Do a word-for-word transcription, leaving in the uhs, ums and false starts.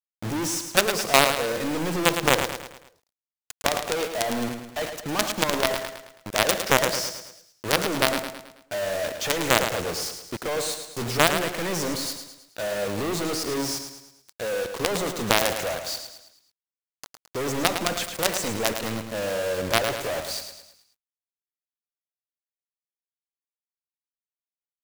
these petals are uh, in the middle of both, but they um, act much more like direct drives rather than uh, chain drive petals, because the drive mechanisms uh, looseness is uh, closer to direct drives. There is not much flexing like in uh, direct drives.